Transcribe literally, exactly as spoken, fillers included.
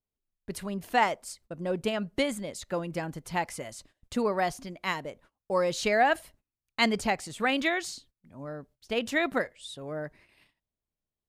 between feds who have no damn business going down to Texas to arrest an Abbott or a sheriff and the Texas Rangers or state troopers or